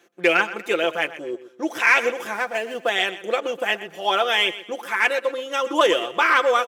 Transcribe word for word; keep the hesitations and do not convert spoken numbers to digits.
เดี๋ยวนะมันเกี่ยวอะไรกับแฟนกูลูกค้าคือลูกค้าแฟนคือแฟนกูรับมือแฟนกูพอแล้วไงลูกค้าเนี่ยต้องมีเงาด้วยเหรอบ้าปะวะ